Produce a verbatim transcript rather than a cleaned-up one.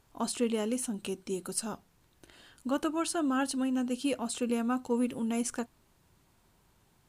अस्ट्रेलियाले संकेत दिएको छ। गत वर्ष मार्च महिनादेखि अस्ट्रेलियामा कोभिड उन्नाइस का